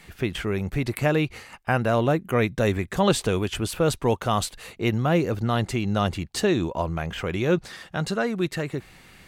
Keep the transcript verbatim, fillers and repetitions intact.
featuring Peter Kelly and our late great David Collister, which was first broadcast in May of nineteen ninety-two on Manx Radio. And today we take a